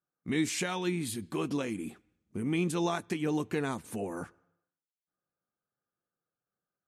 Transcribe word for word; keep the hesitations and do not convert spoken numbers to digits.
Miss Shelley's a good lady. It means a lot that you're looking out for her.